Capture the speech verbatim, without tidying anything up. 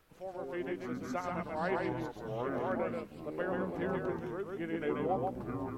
Former Phoenix and Simon Rice, part of the Maryland Tier group, getting a walk.